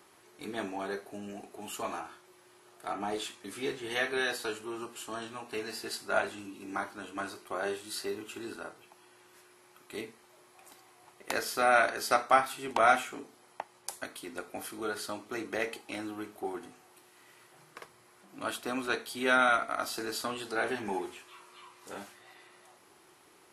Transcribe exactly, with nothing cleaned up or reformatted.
em memória com, com Sonar. Tá? Mas, via de regra, essas duas opções não têm necessidade em máquinas mais atuais de serem utilizadas. Ok? Essa, essa parte de baixo aqui da configuração Playback and Recording. Nós temos aqui a, a seleção de Driver Mode. Tá?